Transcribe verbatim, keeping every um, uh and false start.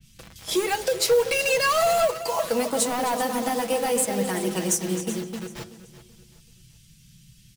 ये रंग तो छूट ही नहीं रहा। तुम्हें कुछ और आधा घंटा लगेगा इसे मिटाने के लिए। सुनिए